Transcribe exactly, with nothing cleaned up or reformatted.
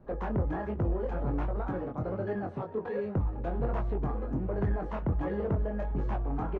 කන්න මගේ ඩෝලේ අර නටලා අරගෙන පදකට දෙන්න සතුටේ දණ්ඩර පස්සේ බං උඹට දෙන්න සප්ප කෙල්ලේ වල නැති සප්ප මගේ